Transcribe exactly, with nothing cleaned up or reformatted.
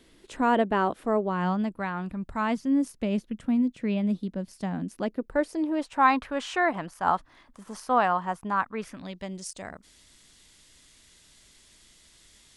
trod about for a while on the ground comprised in the space between the tree and the heap of stones, like a person who is trying to assure himself that the soil has not recently been disturbed.